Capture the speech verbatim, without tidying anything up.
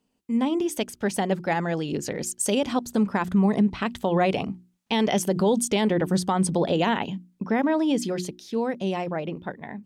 ninety-six percent of Grammarly users say it helps them craft more impactful writing. And as the gold standard of responsible A I, Grammarly is your secure A I writing partner.